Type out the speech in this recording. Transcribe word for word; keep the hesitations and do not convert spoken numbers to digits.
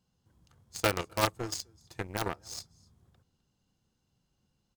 Pseudocarpus tenalis.